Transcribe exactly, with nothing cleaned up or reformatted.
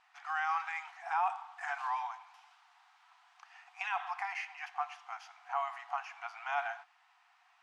the grounding out and rolling. In application, just punch the person. However you punch them doesn't matter.